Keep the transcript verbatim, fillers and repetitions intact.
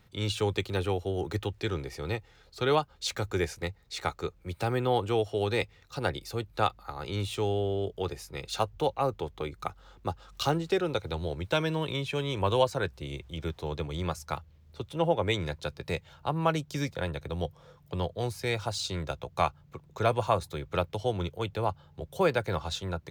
印象的な情報を受け取ってるんですよね。それは視覚ですね。視覚、見た目の情報でかなりそういった印象をですねシャットアウトというか、まあ感じてるんだけども見た目の印象に惑わされているとでも言いますか、そっちの方がメインになっちゃっててあんまり気づいてないんだけども、この音声発信だとかクラブハウスというプラットフォームにおいてはもう声だけの発信になって